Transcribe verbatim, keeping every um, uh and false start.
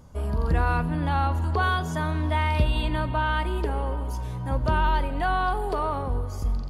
They would all run off the world someday. Nobody knows, nobody knows.